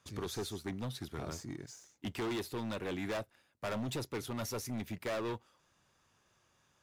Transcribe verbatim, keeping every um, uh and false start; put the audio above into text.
los procesos de hipnosis, ¿verdad? Así es. Y que hoy es toda una realidad. Para muchas personas ha significado